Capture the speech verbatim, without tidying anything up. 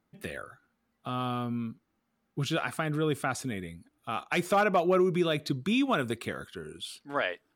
there, um, which I find really fascinating. Uh, I thought about what it would be like to be one of the characters. Right.